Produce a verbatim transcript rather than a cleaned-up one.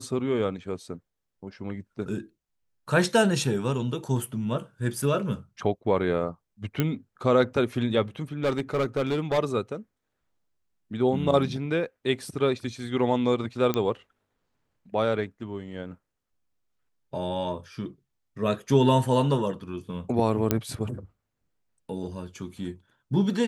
sarıyor yani şahsen. Hoşuma gitti. E, Kaç tane şey var onda, kostüm var? Hepsi var mı? Çok var ya. Bütün karakter film ya bütün filmlerdeki karakterlerin var zaten. Bir de onun Hmm. haricinde ekstra işte çizgi romanlardakiler de var. Baya renkli bir oyun yani. Aa, şu rockçı olan falan da vardır o zaman. Var var hepsi var. Oha, çok iyi. Bu bir de